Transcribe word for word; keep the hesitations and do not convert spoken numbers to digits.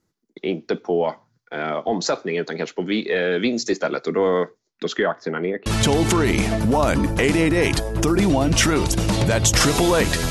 inte på eh, omsättning utan kanske på vi, eh, vinst istället, och då, då ska ju aktierna ner. Toll free one eight eight eight three one truth. That's eight eight eight